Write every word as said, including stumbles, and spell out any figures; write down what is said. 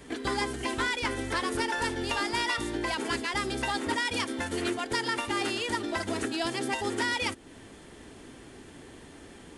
Las primarias para ser festivalera y aplacar a mis contrarias, sin importar las caídas por cuestiones secundarias.